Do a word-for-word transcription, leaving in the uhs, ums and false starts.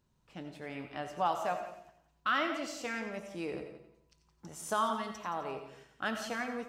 can dream as well. So I'm just sharing with you the soul mentality. I'm sharing with